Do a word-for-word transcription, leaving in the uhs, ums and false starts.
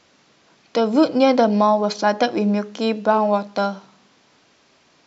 the roads near the mall were flooded with milky brown water